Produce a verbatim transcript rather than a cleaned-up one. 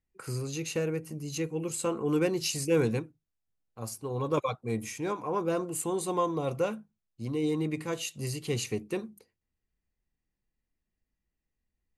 Kızılcık Şerbeti diyecek olursan onu ben hiç izlemedim. Aslında ona da bakmayı düşünüyorum ama ben bu son zamanlarda yine yeni birkaç dizi keşfettim.